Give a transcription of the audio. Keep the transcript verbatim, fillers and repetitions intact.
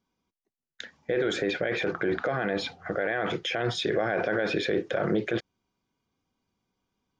Eduseis vaikselt küll kahanes, aga reaalset šanssi vahe tagasi sõita Mikkelsen